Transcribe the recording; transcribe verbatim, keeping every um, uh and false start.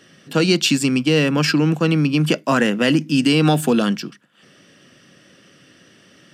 تا یه چیزی میگه ما شروع میکنیم میگیم که آره ولی ایده ما فلان جور.